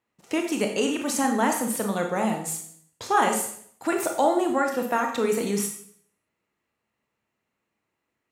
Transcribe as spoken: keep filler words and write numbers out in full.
fifty to eighty percent less than similar brands. Plus, Quince only works with factories that use